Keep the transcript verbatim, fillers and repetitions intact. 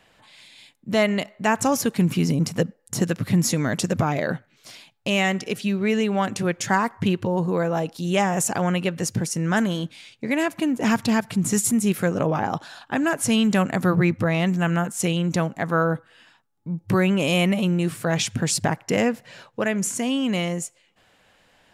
then that's also confusing to the to the consumer, to the buyer. And if you really want to attract people who are like, yes, I want to give this person money, you're going to have con- have to have consistency for a little while. I'm not saying don't ever rebrand, and I'm not saying don't ever bring in a new, fresh perspective. What I'm saying is